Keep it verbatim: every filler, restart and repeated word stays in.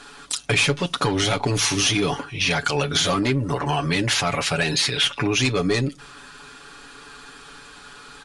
Això pot causar confusió, ja que l'exònim normalment fa referència exclusivament